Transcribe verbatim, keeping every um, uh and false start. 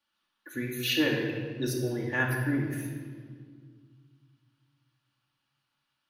Grief shared is only half grief.